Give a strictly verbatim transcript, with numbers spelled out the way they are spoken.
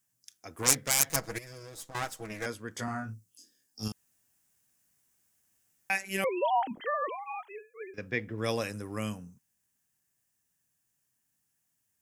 a great backup at either of those spots when he does return. Um, you know, the big gorilla in the room.